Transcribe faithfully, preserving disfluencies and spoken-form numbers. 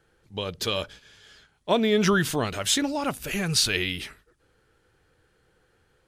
But uh, on the injury front, I've seen a lot of fans say